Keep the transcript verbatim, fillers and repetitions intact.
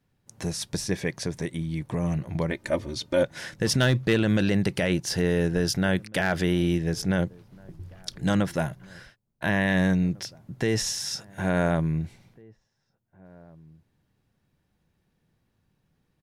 the specifics of the E U grant and what it covers, but there's no Bill and Melinda Gates here, there's no Gavi, there's no none of that. And this um